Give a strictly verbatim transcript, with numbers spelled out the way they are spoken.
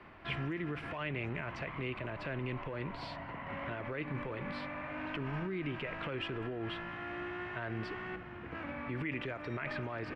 just really refining our technique and our turning in points and our braking points to really get close to the walls. And you really do have to maximize